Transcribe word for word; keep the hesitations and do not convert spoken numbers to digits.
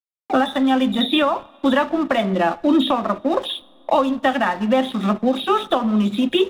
La senyalització podrà comprendre un sol recurs o integrar diversos recursos del municipi